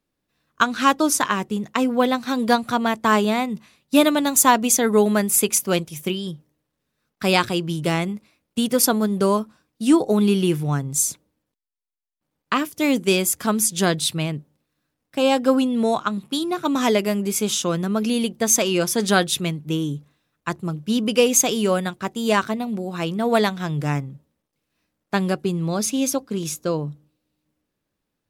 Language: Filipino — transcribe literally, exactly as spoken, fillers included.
Ang hatol sa atin ay walang hanggang kamatayan. Yan naman ang sabi sa Romans six twenty-three. Kaya kaibigan, dito sa mundo, you only live once. After this comes judgment. Kaya gawin mo ang pinakamahalagang desisyon na magliligtas sa iyo sa Judgment Day at magbibigay sa iyo ng katiyakan ng buhay na walang hanggan. Tanggapin mo si Hesukristo.